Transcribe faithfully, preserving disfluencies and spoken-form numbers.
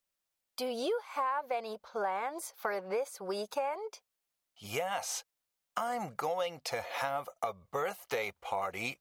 Do you have any plans for this weekend? Yes, I'm going to have a birthday party